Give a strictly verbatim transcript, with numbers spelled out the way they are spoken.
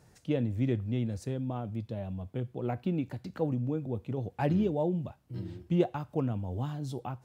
Kia ni vile dunia inasema vita ya mapepo, lakini katika ulimwengu wa kiroho aliyewaumba mm. pia ako na mawazo, ako